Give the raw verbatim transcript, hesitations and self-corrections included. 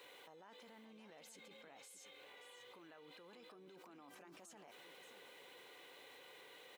La Lateran University Press. Con l'autore conducono Franca Salè.